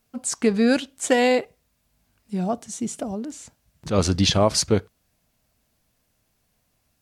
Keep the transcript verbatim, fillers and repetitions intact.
Gewürze, ja, das ist alles. Also die Schafsböcke.